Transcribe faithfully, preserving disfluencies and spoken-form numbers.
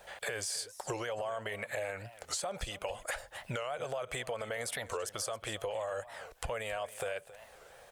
is really alarming, and some people, not a lot of people in the mainstream press, but some people are pointing out that